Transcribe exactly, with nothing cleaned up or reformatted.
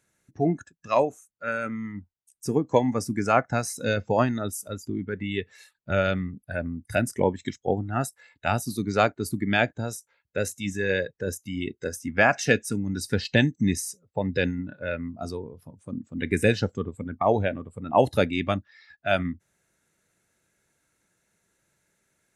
Punkt drauf ähm, zurückkommen, was du gesagt hast äh, vorhin, als, als du über die ähm, ähm, Trends, glaube ich, gesprochen hast. Da hast du so gesagt, dass du gemerkt hast, dass diese, dass die, dass die Wertschätzung und das Verständnis von den, ähm, also von, von, von der Gesellschaft oder von den Bauherren oder von den Auftraggebern ähm,